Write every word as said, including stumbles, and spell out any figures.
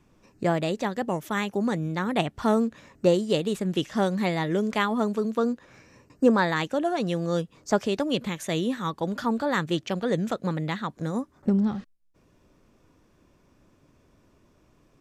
Rồi để cho cái profile của mình nó đẹp hơn, để dễ đi xin việc hơn hay là lương cao hơn vân vân. Nhưng mà lại có rất là nhiều người sau khi tốt nghiệp thạc sĩ họ cũng không có làm việc trong cái lĩnh vực mà mình đã học nữa. Đúng rồi.